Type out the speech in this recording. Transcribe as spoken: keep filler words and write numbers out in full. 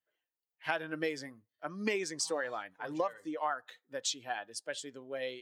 had an amazing, amazing storyline. Oh, I loved Jerry. The arc that she had, especially the way